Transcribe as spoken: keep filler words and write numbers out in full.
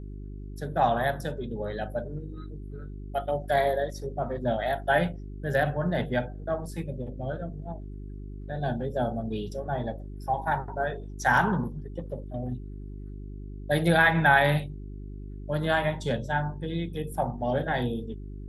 chứng tỏ là em chưa bị đuổi là vẫn vẫn ok đấy, chứ mà bây giờ em đấy, bây giờ em muốn nhảy việc cũng đâu xin được việc mới đâu, đúng không? Nên là bây giờ mà nghỉ chỗ này là khó khăn đấy, chán thì mình phải tiếp tục thôi. Đây như anh này, coi như anh anh chuyển sang cái cái phòng mới này thì